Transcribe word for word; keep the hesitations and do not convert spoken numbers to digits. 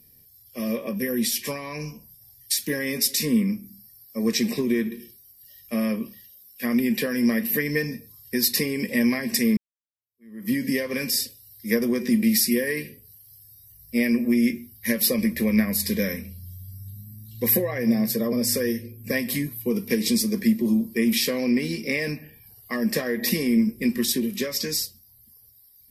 uh, a very strong, experienced team, uh, which included uh, County Attorney Mike Freeman, his team, and my team. We reviewed the evidence together with the B C A, and we have something to announce today. Before I announce it, I want to say thank you for the patience of the people who they've shown me and our entire team in pursuit of justice.